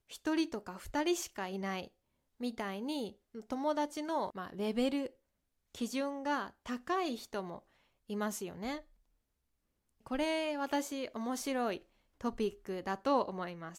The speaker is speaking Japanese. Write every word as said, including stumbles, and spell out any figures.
一人とか二人しかいないみたいに友達の、まあ、レベル、基準が高い人もいますよね。これ私面白いトピックだと思います。